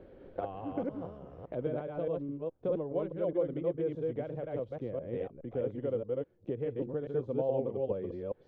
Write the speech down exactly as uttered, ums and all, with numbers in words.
Uh, and then I tell them, well, tell them, what if you don't go into media business, you got to have tough skin, yeah, because you're going to get hit with criticism all over the place.